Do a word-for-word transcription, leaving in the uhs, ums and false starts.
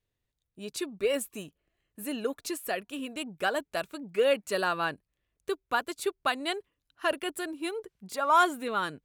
یہ چھ بے عزتی ز لوٗکھ چھ سڑکہ ہٕنٛدِ غلط طرفہٕ گٲڑۍ چلاوان تہٕ پتہٕ چھ پننین حرکژن ہنٛد جواز دِوان۔